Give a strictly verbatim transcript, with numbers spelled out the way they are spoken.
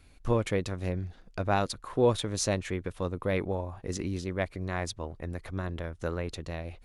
portrait of him about a quarter of a century before the Great War is easily recognizable in the commander of the later day.